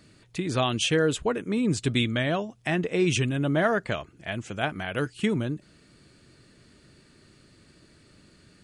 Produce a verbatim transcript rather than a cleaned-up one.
Tizon shares what it means to be male and Asian in America, and for that matter, human